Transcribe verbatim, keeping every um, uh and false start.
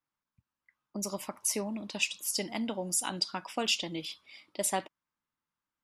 Unsere Fraktion unterstützt den Änderungsantrag vollständig, deshalb